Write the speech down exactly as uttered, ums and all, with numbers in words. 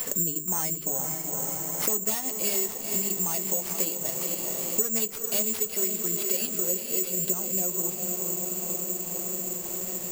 Meet Mindful. So that is Meet Mindful statement. What makes any security breach dangerous is you don't know who